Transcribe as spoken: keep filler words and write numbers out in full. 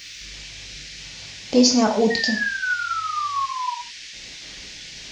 песня утки.